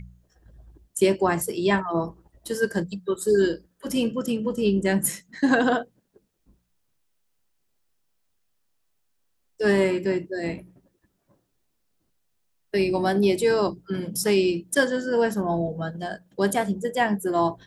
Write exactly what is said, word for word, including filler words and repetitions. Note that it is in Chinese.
结果还是一样哦，就是肯定都是不听不听不听这样子。对对对，所以我们也就嗯，所以这就是为什么我们的我的家庭是这样子咯。